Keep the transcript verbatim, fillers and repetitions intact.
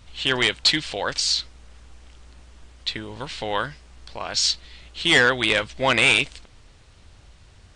Here we have two fourths, two over four, plus here we have one eighth,